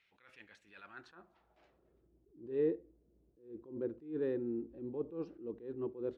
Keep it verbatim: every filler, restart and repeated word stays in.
democracia en Castilla-La Mancha, de eh, convertir en, en votos lo que es no poder